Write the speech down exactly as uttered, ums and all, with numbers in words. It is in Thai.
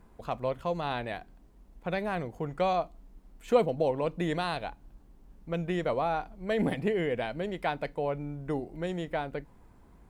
ขับรถเข้ามาเนี่ยพนักงานของคุณก็ช่วยผมโบกรถดีมากอ่ะมันดีแบบว่าไม่เหมือนที่อื่นอ่ะไม่มีการตะโกนดุไม่มีการตะ